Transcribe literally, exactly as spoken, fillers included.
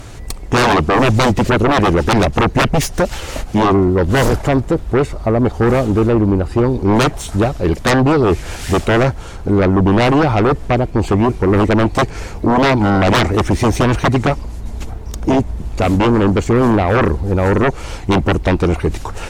unos veinticuatro metros lo que es la propia pista, y en los dos restantes pues a la mejora de la iluminación L E Ds, ya el cambio de, de todas las luminarias a L E D para conseguir pues lógicamente una mayor eficiencia energética y también una inversión en ahorro, en ahorro importante energético.